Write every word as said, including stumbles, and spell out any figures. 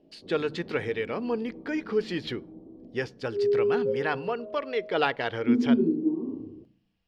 चलचित्र हेरेर म निकै खुसी छु। यस चलचित्रमा मेरा मनपर्ने कलाकारहरू छन्।